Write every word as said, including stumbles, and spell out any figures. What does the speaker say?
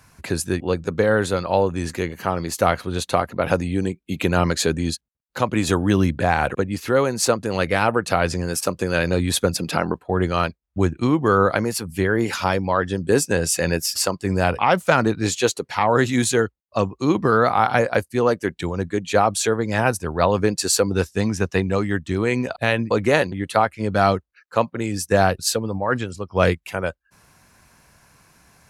because the like the bears on all of these gig economy stocks will just talk about how the unit economics of these companies are really bad. But you throw in something like advertising, and it's something that I know you spent some time reporting on with Uber. I mean, it's a very high margin business, and it's something that I've found it is just a power user of Uber. I, I feel like they're doing a good job serving ads. They're relevant to some of the things that they know you're doing. And again, you're talking about companies that some of the margins look like kind of